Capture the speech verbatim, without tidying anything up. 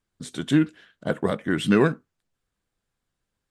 Institute at Rutgers Newark.